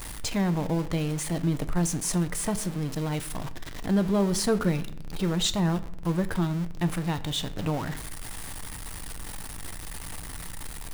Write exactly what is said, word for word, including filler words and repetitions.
Terrible old days that made the present so excessively delightful, and the blow was so great, he rushed out, overcome, and forgot to shut the door.